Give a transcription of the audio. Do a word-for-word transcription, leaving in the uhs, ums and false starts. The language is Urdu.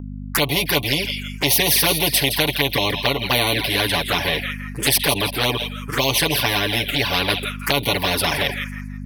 کبھی کبھی اسے سد چھتر کے طور پر بیان کیا جاتا ہے، جس کا مطلب روشن خیالی کی حالت کا دروازہ ہے۔